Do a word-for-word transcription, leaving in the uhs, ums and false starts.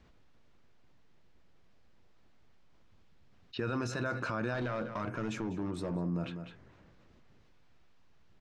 Ya da mesela Karya ile arkadaş olduğumuz zamanlar.